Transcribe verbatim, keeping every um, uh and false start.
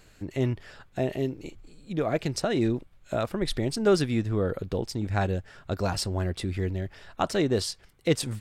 And, and, and you know, I can tell you uh, from experience, and those of you who are adults and you've had a, a glass of wine or two here and there, I'll tell you this, it's